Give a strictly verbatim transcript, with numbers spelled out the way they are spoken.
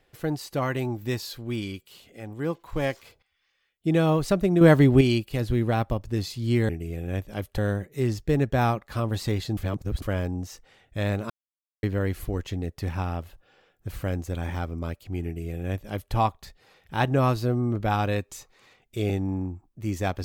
Friends starting this week, and real quick, you know, something new every week as we wrap up this year, and I've has been about conversation with friends, and I'm very, very fortunate to have the friends that I have in my community, and I've talked ad nauseum about it in these episodes.